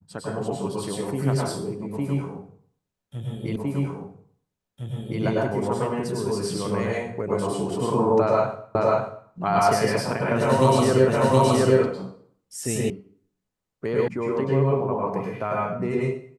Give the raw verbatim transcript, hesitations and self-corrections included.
O sea, como su posición fija, su destino fijo. Y fijo. Y lastimosamente su decisión es, bueno, su ruta hacia esa realidad, ¿cierto? Sí. Pero yo tengo la potestad de